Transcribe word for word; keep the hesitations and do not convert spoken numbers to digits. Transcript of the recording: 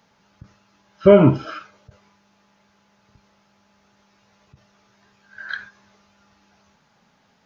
fünf,